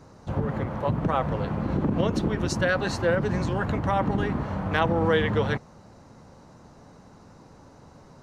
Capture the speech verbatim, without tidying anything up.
working properly. Once we've established that everything's working properly, now we're ready to go ahead